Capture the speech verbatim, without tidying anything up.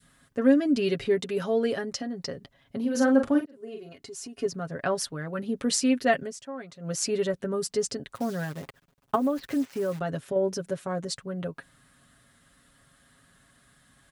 The room indeed appeared to be wholly untenanted, and he was on the point of leaving it to seek his mother elsewhere, when he perceived that Miss Torrington was seated at the most distant corner of it, almost concealed by the folds of the farthest window.